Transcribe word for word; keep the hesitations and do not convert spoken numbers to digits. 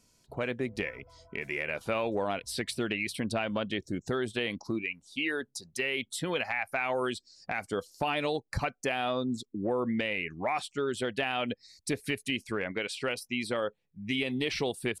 Quite a big day in the N F L. We're on at six thirty Eastern time, Monday through Thursday, including here today, two and a half hours after final cut downs were made. Rosters are down to fifty-three. I'm going to stress these are the initial fifty.